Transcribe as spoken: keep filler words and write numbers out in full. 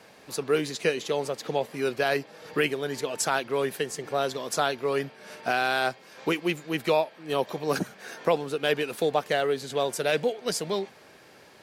Some bruises. Curtis Jones had to come off the other day. Regan Linney's got a tight groin. Finn Sinclair's got a tight groin. Uh, we, we've we've got you know a couple of problems that maybe at the full back areas as well today. But listen, we'll